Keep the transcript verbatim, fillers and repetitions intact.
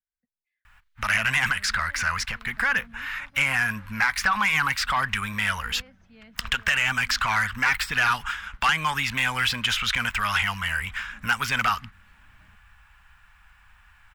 But I had an Amex card because I always kept good credit. And maxed out my Amex card doing mailers. Took that Amex card, maxed it out, buying all these mailers, and just was going to throw a Hail Mary. And that was in about